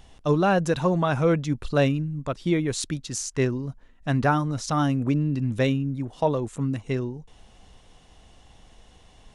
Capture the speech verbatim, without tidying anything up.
O lads, at home I heard you plain, but here your speech is still, and down the sighing wind in vain you hollo from the hill.